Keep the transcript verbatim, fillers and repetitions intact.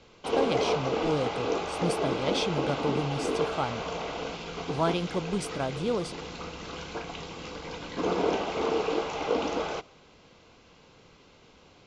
настоящему поэту с настоящими готовыми стихами. Варенька быстро оделась